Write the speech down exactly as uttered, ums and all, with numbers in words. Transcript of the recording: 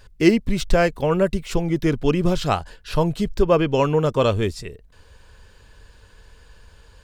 এই পৃষ্ঠায় কর্ণাটিক সঙ্গীতের পরিভাষা সংক্ষিপ্তভাবে বর্ণনা করা হয়েছে।